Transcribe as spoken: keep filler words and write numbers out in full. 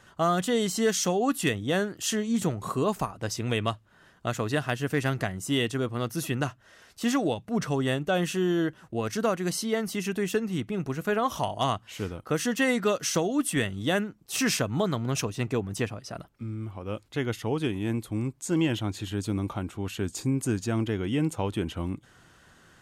啊，这些手卷烟是一种合法的行为吗？啊，首先还是非常感谢这位朋友咨询的。其实我不抽烟，但是我知道这个吸烟其实对身体并不是非常好啊。是的。可是这个手卷烟是什么？能不能首先给我们介绍一下呢？嗯，好的。这个手卷烟从字面上其实就能看出是亲自将这个烟草卷成。